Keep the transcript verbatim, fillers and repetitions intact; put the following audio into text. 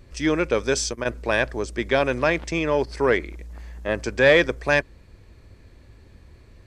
unit of this cement plant was begun in nineteen oh three, and today the plant